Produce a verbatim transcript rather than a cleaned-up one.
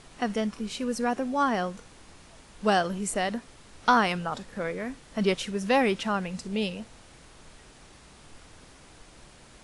Evidently she was rather wild. "Well," he said, "I am not a courier, and yet she was very charming to me."